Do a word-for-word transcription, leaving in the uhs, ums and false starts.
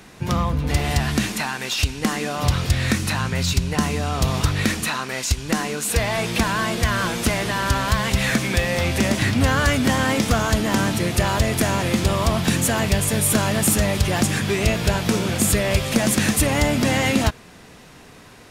もうね試しなよ試しなよ試しなよ正解なんてない目でないない場合なんて誰々の探せ探せ Yes Live up の生活